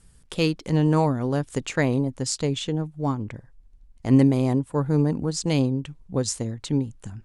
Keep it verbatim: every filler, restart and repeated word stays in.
Kate and Honora left the train at the station of Wander, and the man for whom it was named was there to meet them.